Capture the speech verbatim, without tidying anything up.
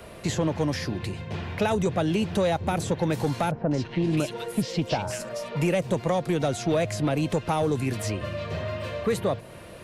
si sono conosciuti. Claudio Pallitto è apparso come comparsa nel film Fissità, diretto proprio dal suo ex marito Paolo Virzì. Questo